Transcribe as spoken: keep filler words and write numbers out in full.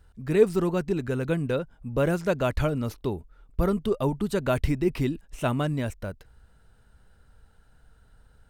Graves रोगातील गलगंड बऱ्याचदा गाठाळ नसतो, परंतु अवटुच्या गाठी देखील सामान्य असतात.